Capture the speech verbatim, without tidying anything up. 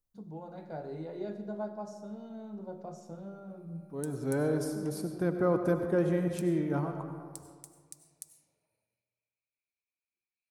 Muito boa, né, cara? E aí a vida vai passando, vai passando. Pois é, esse, esse tempo é o tempo que a gente arranca.